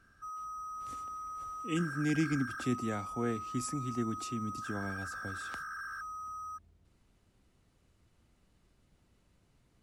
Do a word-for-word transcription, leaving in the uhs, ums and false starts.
Энд нэрийг нь бичээд яах вэ? Хэлсэн хэлээгүй чи мэдэж байгаагаас хойш.